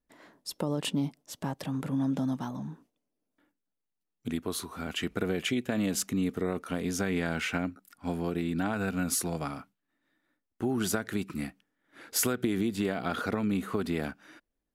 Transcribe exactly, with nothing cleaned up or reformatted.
spoločne s pátrom Brunom Donovalom. Milí poslucháči, prvé čítanie z knihy proroka Izaiáša hovorí nádherné slová. Púšť zakvitne, slepí vidia a chromí chodia,